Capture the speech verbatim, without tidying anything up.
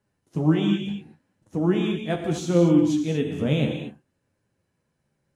three, three episodes in advance.